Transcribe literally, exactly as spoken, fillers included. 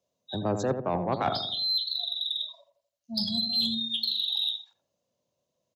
Em bao xếp còn quá cả.